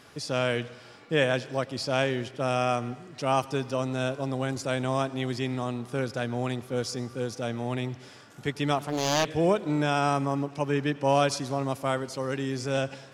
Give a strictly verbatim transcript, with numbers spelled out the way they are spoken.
So, yeah, as, like you say, he was um, drafted on the on the Wednesday night, and he was in on Thursday morning, first thing Thursday morning. I picked him up from the airport, and um, I'm probably a bit biased. He's one of my favourites already as a